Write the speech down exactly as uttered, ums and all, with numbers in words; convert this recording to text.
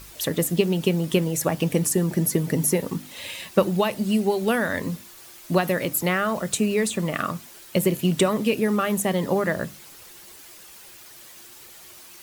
or just give me, give me, give me so I can consume, consume, consume. But what you will learn, whether it's now or two years from now, is that if you don't get your mindset in order,